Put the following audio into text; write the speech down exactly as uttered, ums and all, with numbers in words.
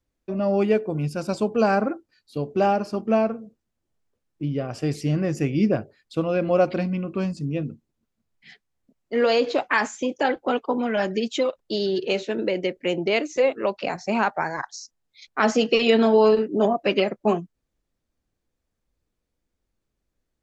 una olla, comienzas a soplar, soplar, soplar y ya se enciende enseguida. Eso no demora tres minutos encendiendo. Lo he hecho así tal cual como lo has dicho y eso en vez de prenderse, lo que hace es apagarse. Así que yo no voy, no voy a pelear con,